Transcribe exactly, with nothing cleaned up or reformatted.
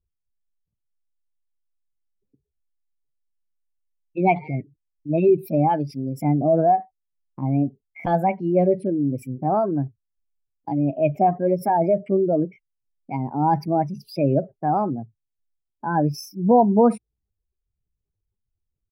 Bir dakika. Ne yükseği abi şimdi? Sen orada hani Kazak yarı çölündesin, tamam mı? Hani etraf böyle sadece fundalık. Yani ağaç mağaç hiçbir şey yok, tamam mı? Abi bomboş